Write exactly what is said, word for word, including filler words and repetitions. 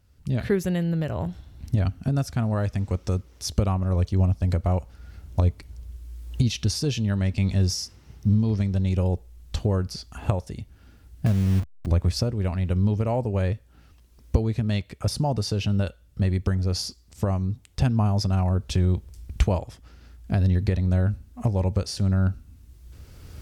yeah. cruising in the middle. Yeah. And that's kind of where I think with the speedometer, like you want to think about like each decision you're making is moving the needle towards healthy. And like we said, we don't need to move it all the way, but we can make a small decision that maybe brings us from ten miles an hour to twelve. And then you're getting there a little bit sooner